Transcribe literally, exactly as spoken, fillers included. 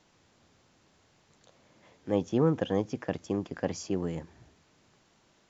найти в интернете картинки красивые